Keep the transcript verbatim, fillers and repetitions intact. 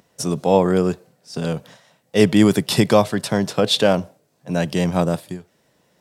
of the ball, really. So A B with a kickoff return touchdown in that game. How'd that feel?